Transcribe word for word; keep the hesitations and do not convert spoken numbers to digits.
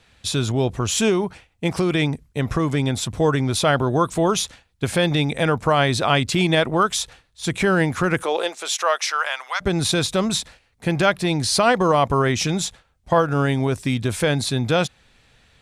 will pursue, including improving and supporting the cyber workforce, defending enterprise I T networks, securing critical infrastructure and weapons systems, conducting cyber operations, partnering with the defense industry.